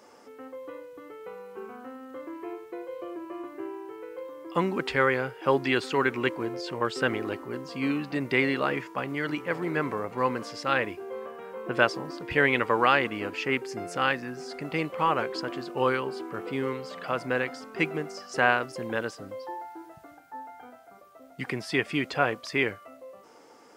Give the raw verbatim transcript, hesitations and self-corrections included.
Unguentaria held the assorted liquids, or semi-liquids, used in daily life by nearly every member of Roman society. The vessels, appearing in a variety of shapes and sizes, contained products such as oils, perfumes, cosmetics, pigments, salves, and medicines. You can see a few types here.